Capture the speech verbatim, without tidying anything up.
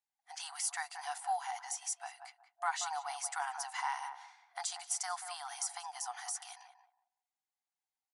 and he was stroking her forehead as he spoke, brushing away strands of hair, and she could still feel his fingers on her skin.